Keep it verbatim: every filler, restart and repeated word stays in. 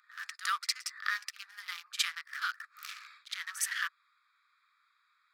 and adopted and given the name Jenna Cook. Jenna was a happy